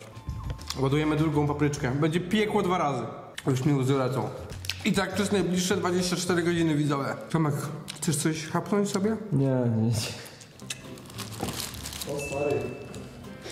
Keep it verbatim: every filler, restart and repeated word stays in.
Ładujemy drugą papryczkę. Będzie piekło dwa razy. Już mi łzy lecą. I tak przez najbliższe dwadzieścia cztery godziny, widzowie. Tomek, chcesz coś chapnąć sobie? Nie, nic. O stary.